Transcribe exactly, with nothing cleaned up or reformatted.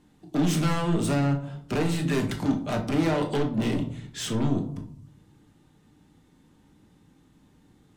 uznal za prezidentku a prijal od nej sľub.